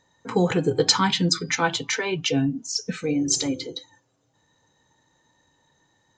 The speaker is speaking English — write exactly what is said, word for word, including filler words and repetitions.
reported that the Titans would try to trade Jones if reinstated.